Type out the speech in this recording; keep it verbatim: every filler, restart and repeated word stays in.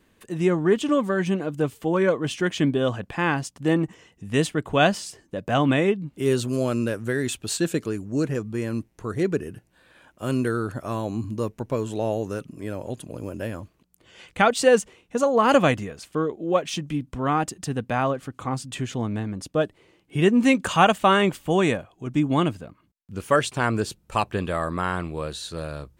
If the original version of the FOIA restriction bill had passed, then this request that Bell made is one that very specifically would have been prohibited under um, the proposed law that, you know, ultimately went down. Couch says he has a lot of ideas for what should be brought to the ballot for constitutional amendments, but he didn't think codifying FOIA would be one of them. The first time this popped into our mind was uh,